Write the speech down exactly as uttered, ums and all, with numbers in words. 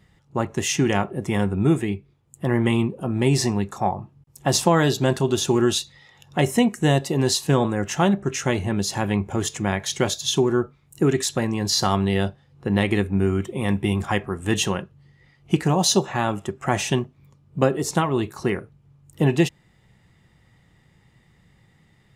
like the shootout at the end of the movie, and remain amazingly calm. As far as mental disorders, I think that in this film they're trying to portray him as having post-traumatic stress disorder. It would explain the insomnia, the negative mood, and being hypervigilant. He could also have depression, but it's not really clear. In addition,